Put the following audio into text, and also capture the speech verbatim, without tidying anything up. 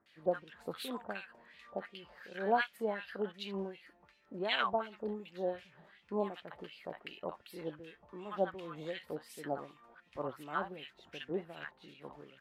w dobrych stosunkach, w takich relacjach rodzinnych. Ja obalam ten mit, że nie ma takiej, takiej opcji, żeby można było źle z synem porozmawiać, przebywać i w ogóle.